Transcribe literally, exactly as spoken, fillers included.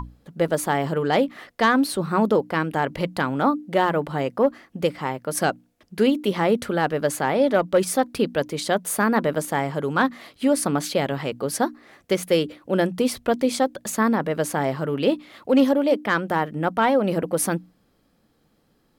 व्यवसायहरूलाई काम सुहाउँदो कामदार भेट्टाउन गाह्रो भएको देखाएको छ। दुई तिहाई ठूला व्यवसाय र बैसठी प्रतिशत साना व्यवसायहरूमा यो समस्या रहेको छ। त्यस्तै उन्तिस प्रतिशत साना व्यवसायहरूले उनीहरूले कामदार नपाए उनीहरूको